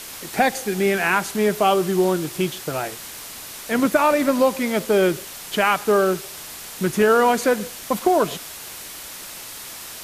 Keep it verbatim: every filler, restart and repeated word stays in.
texted me and asked me if I would be willing to teach tonight. And without even looking at the chapter material, I said, of course.